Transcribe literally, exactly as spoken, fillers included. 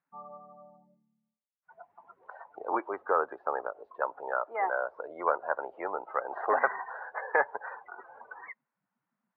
Yeah, we, we've got to do something about this jumping up, yeah. you know, so you won't have any human friends left.